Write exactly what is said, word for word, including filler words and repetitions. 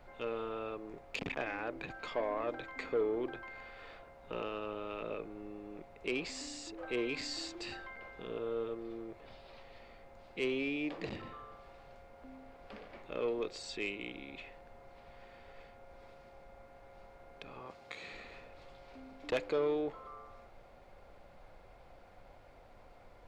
um, C A D, C O D, code, um, ace, aced, um, aid, oh, let's see, doc, deco,